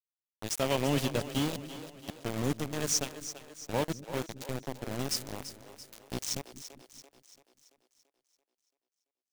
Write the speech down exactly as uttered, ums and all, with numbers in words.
Eu estava longe daqui, foi muito interessante. Logo depois eu tinha um compromisso, e sim,